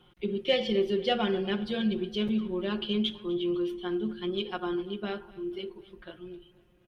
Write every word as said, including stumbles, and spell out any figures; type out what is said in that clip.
Ibitekerezo by'abantu nabyo ntibijya bihura kenshi ku ngingo zitandukanye abantu ntibakunze kuvuga rumwe.